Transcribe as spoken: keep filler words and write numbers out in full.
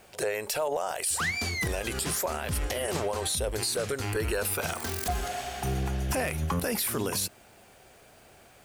They and Tell Lies, ninety-two point five and one oh seven point seven Big F M. Hey, thanks for listening.